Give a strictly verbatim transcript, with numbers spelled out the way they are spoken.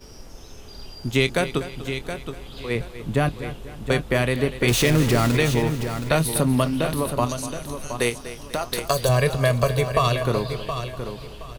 ਜੇਕਰ ਜੇਕਰ ਹੋਏ ਜਾਂ ਹੋਏ ਪਿਆਰੇ ਦੇ ਪੇਸ਼ੇ ਨੂੰ ਜਾਣਦੇ ਹੋ ਤਾਂ ਸੰਬੰਧਤ ਵਪਾਰ ਦੇ ਤੱਥ ਆਧਾਰਿਤ ਮੈਂਬਰ ਦੀ ਭਾਲ ਕਰੋ।